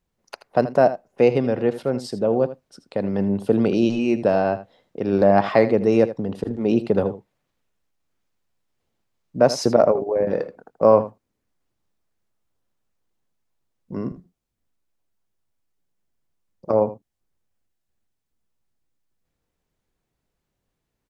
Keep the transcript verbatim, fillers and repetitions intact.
فانت فاهم الريفرنس دوت كان من فيلم ايه ده، الحاجة ديت من فيلم ايه كده اهو. بس بقى و اه مم. اه